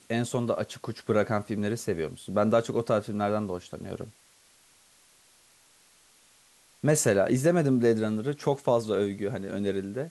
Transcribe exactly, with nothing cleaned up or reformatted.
en sonda açık uç bırakan filmleri seviyor musun? Ben daha çok o tarz filmlerden de hoşlanıyorum. Mesela izlemedim Blade Runner'ı. Çok fazla övgü hani önerildi.